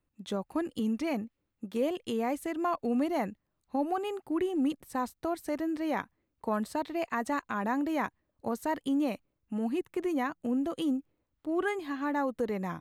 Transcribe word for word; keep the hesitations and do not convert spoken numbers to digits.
ᱡᱚᱠᱷᱚᱱ ᱤᱧᱨᱮᱱ ᱜᱮᱞ ᱮᱭᱟᱭ ᱥᱮᱨᱢᱟ ᱩᱢᱮᱨᱟᱱ ᱦᱚᱢᱚᱱᱤᱱ ᱠᱩᱲᱤ ᱢᱤᱫ ᱥᱟᱥᱛᱚᱨ ᱥᱮᱨᱮᱧ ᱨᱮᱭᱟᱜ ᱠᱚᱱᱥᱟᱨᱴ ᱨᱮ ᱟᱡᱟᱜ ᱟᱲᱟᱝ ᱨᱮᱭᱟᱜ ᱚᱥᱟᱨ ᱤᱧᱮ ᱢᱩᱦᱤᱛ ᱠᱤᱫᱤᱧᱟ ᱩᱱᱫᱚ ᱤᱧ ᱯᱩᱨᱟᱹᱧ ᱦᱟᱦᱟᱲᱟ ᱩᱛᱟᱹᱨ ᱮᱱᱟ ᱾